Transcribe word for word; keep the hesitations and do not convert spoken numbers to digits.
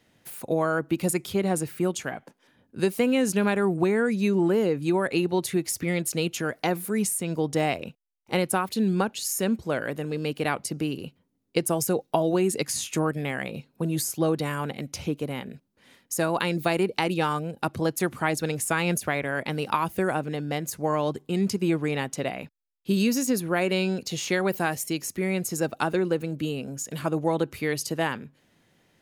or because a kid has a field trip. The thing is, no matter where you live, you are able to experience nature every single day. And it's often much simpler than we make it out to be. It's also always extraordinary when you slow down and take it in. So I invited Ed Yong, a Pulitzer Prize-winning science writer and the author of An Immense World, into the arena today. He uses his writing to share with us the experiences of other living beings and how the world appears to them.